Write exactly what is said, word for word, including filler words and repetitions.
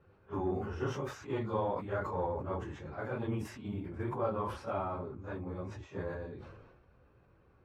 Rzeszowskiego jako nauczyciel akademicki, wykładowca zajmujący się